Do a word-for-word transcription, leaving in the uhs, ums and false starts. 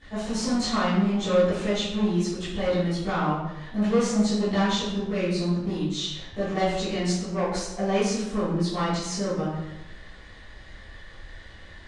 For some time he enjoyed the fresh breeze which played on his brow, and listened to the dash of the waves on the beach that left against the rocks a lace of foam as white as silver.